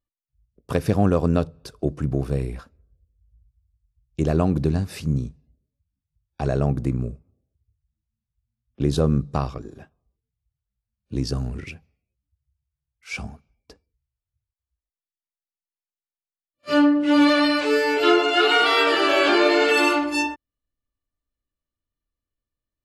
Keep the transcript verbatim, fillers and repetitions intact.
préférant leurs notes aux plus beaux vers, et la langue de l'infini à la langue des mots. Les hommes parlent, les anges chantent.